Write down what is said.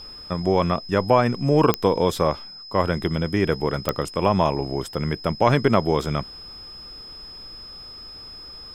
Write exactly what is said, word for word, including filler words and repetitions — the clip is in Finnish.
vuonna ja vain murto-osa kaksikymmentäviisi vuoden takaisista lamaluvuista, nimittäin pahimpina vuosina